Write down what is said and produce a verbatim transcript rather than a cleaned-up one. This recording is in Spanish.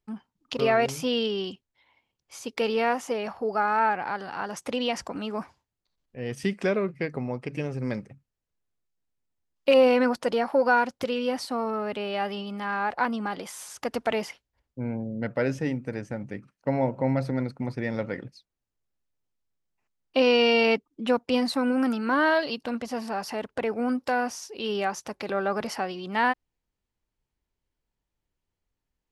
Mm, ¿Todo Quería ver bien? si, si querías eh, jugar a, la- a las trivias conmigo. Eh, sí, claro, que como, ¿qué tienes en mente? Eh, me gustaría jugar trivias sobre adivinar animales. ¿Qué te parece? Mm, me parece interesante. ¿Cómo, cómo más o menos cómo serían las reglas? Eh, yo pienso en un animal y tú empiezas a hacer preguntas y hasta que lo logres adivinar.